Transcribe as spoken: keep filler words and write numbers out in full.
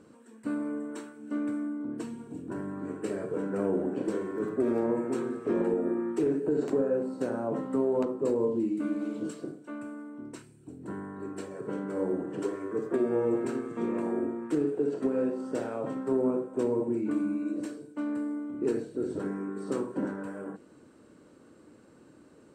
You never know which way the form will go, if it's west, south, north, or east. You never know which way the form will flow, if it's west, south, north, or east. It's the same sometimes.